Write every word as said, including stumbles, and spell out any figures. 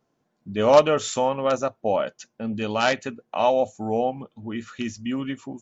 The other son was a poet, and delighted all of Rome with his beautiful